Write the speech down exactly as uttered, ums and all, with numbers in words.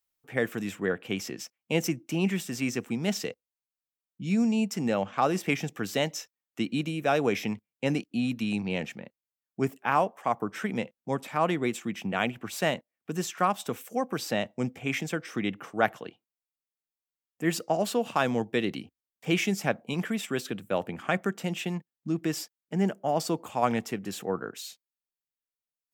prepared for these rare cases, and it's a dangerous disease if we miss it. You need to know how these patients present, the E D evaluation, and the E D management. Without proper treatment, mortality rates reach ninety percent, but this drops to four percent when patients are treated correctly. There's also high morbidity. Patients have increased risk of developing hypertension, lupus, and then also cognitive disorders.